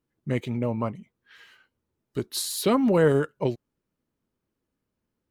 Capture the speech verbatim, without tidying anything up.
making no money. But somewhere